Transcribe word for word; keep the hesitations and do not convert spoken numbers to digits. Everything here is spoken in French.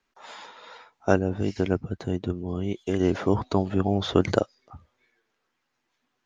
À la veille de la bataille de Mory, elle est forte d'environ soldats.